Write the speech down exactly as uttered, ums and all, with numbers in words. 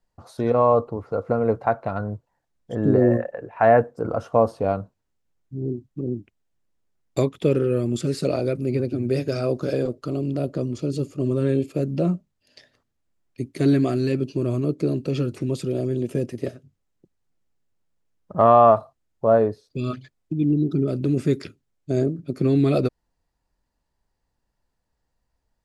شخصيات، وفي الافلام اللي بتحكي عن ال- مم. الحياة الاشخاص يعني. مم. مم. اكتر مسلسل عجبني كده كان بيحكي حاجه واقعيه والكلام ده، كان مسلسل في رمضان اللي فات ده، بيتكلم عن لعبه مراهنات كده انتشرت في مصر الايام اللي فاتت يعني. اه كويس. ف- اللي ممكن يقدموا فكره، فاهم، لكن هم لا،